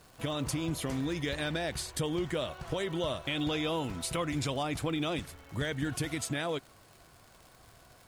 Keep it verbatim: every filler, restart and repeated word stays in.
On teams from Liga M X, Toluca, Puebla, and León starting July twenty-ninth. Grab your tickets now at